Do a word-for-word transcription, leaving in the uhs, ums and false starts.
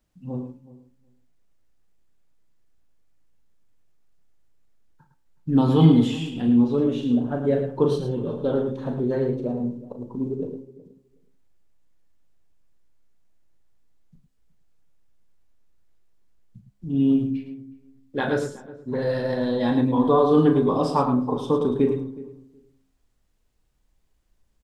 ما اظنش يعني ما اظنش ان حد ياخد كورس هيبقى بدرجة حد زيك يعني الكمبيوتر. مم. لا بس لا، يعني الموضوع اظن بيبقى اصعب من الكورسات وكده.